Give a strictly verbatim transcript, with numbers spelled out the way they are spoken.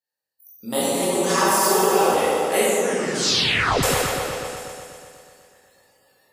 Many people have thought about it. They've